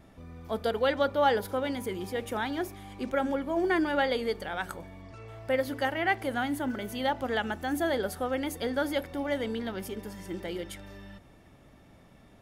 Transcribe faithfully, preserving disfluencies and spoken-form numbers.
Otorgó el voto a los jóvenes de dieciocho años y promulgó una nueva ley de trabajo. Pero su carrera quedó ensombrecida por la matanza de los jóvenes el dos de octubre de mil novecientos sesenta y ocho.